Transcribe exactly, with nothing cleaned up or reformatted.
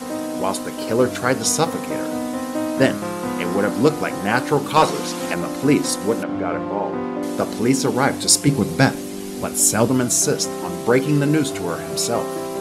whilst the killer tried to suffocate her. Then, it would have looked like natural causes and the police wouldn't have got involved. The police arrived to speak with Beth, but seldom insist on breaking the news to her himself.